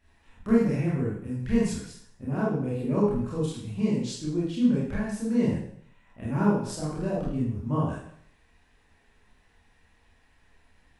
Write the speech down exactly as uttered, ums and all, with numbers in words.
Bring the hammer and pincers, and I will make an opening close to the hinge through which you may pass them in, and I will stop it up again with mud.